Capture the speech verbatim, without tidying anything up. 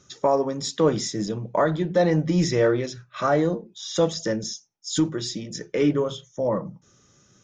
following Stoicism argued that in these areas higher substance supersedes Eidos form.